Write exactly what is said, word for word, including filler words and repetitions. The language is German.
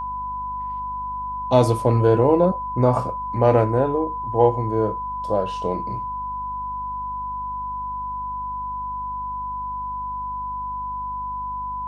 Also von Verona nach Maranello brauchen wir drei Stunden.